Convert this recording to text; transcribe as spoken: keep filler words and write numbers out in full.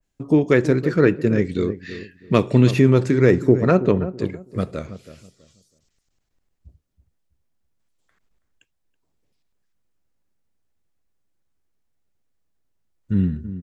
公開されてから行ってないけど、まあ、この週末ぐらい行こうかなと思ってる、また。うん。